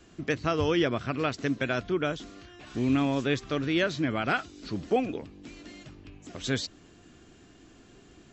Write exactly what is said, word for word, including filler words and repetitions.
empezado hoy a bajar las temperaturas. Uno de estos días nevará, supongo. Pues es